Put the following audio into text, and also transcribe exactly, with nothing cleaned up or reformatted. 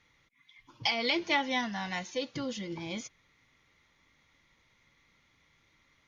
Elle intervient dans la cétogenèse.